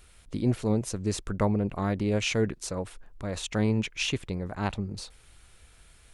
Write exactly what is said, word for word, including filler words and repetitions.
The influence of this predominant idea showed itself by a strange shifting of atoms.